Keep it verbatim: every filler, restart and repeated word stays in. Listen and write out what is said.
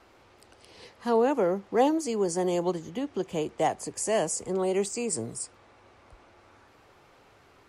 However, Ramsey was unable to duplicate that success in later seasons.